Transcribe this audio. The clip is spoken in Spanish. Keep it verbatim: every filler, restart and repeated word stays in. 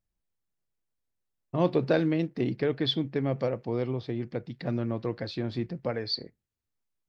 No, totalmente. Y creo que es un tema para poderlo seguir platicando en otra ocasión, si te parece.